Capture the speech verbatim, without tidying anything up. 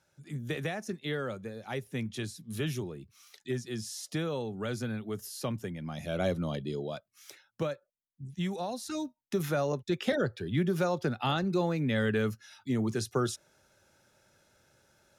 Th- that's an era that I think just visually is is still resonant with something in my head. I have no idea what. But you also developed a character. You developed an ongoing narrative, you know, with this person.